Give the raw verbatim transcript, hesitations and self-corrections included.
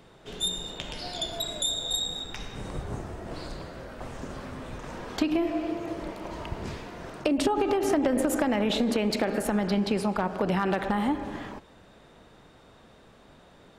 ठीक है। Interrogative sentences का नरेशन चेंज करते समय जिन चीज़ों का आपको ध्यान रखना है,